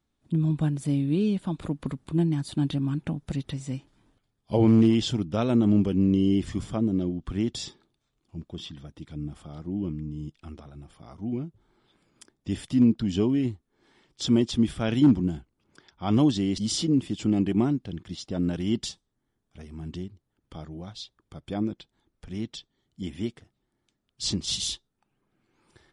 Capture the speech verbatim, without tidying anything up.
ny momban'izay hoe fampiroboroboana ny antson'Andriamanitra ho pretra izay ao amin'ny sorodalana momba ny fiofanana ho pretra ao amin'ny konsily Vatikanina faharoa amin'ny andalana faharoa dia fitininy toy izao hoe tsy maintsy mifarimbona anao izay isiny ny fiantsoan'Andriamanitra ny kristianina rehetra ray aman-dreny, paroasy, mpampianatra, pretra, eveka sy ny sisa.